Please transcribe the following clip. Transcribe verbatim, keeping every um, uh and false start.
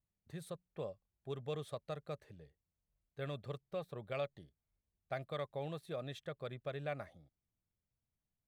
ବୋଧିସତ୍ତ୍ୱ ପୂର୍ବରୁ ସତର୍କ ଥିଲେ, ତେଣୁ ଧୂର୍ତ୍ତ ଶୃଗାଳଟି ତାଙ୍କର କୌଣସି ଅନିଷ୍ଟ କରିପାରିଲା ନାହିଁ ।